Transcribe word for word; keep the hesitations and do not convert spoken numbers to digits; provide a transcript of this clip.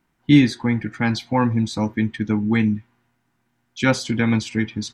He is going to transform himself into the wind, just to demonstrate his